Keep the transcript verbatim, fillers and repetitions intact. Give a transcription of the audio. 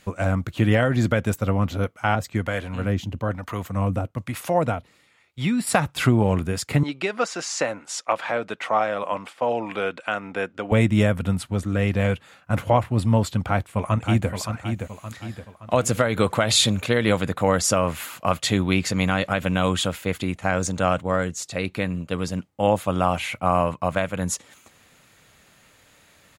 um, peculiarities about this that I want to ask you about in relation to burden of proof and all that. But before that, you sat through all of this. Can you give us a sense of how the trial unfolded and the, the way the evidence was laid out and what was most impactful on impactful either side? On either, on either, on oh, it's a very good question. Clearly, over the course of, of two weeks, I mean, I, I have a note of fifty thousand odd words taken. There was an awful lot of, of evidence.